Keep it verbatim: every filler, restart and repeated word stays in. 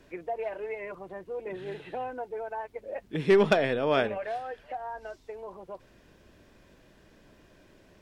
Secretaria rubia de ojos azules, yo no tengo nada que ver. Y bueno, bueno. Morocha, no tengo ojos